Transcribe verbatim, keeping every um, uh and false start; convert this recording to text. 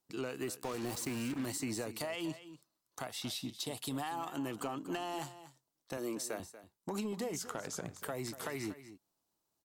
look, this boy Messi, Messi's okay. Perhaps you should check him out. And they've gone, nah, don't think so. What can you do? It's crazy. Crazy, crazy.